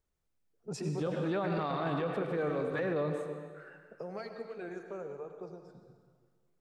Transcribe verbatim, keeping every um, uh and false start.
Sí, porque Yo, yo no, yo prefiero los dedos. oh my, ¿cómo le harías para agarrar cosas?